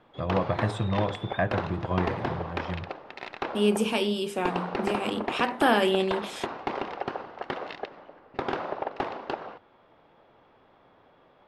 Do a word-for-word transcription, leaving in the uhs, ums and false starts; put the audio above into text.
فهو بحس ان هو اسلوب حياتك بيتغير يعني مع الجيم. هي دي حقيقي فعلا، دي حقيقي حتى يعني.